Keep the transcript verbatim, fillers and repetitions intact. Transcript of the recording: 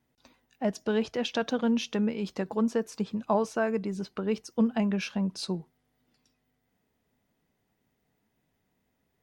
Als Berichterstatterin stimme ich der grundsätzlichen Aussage dieses Berichts uneingeschränkt zu.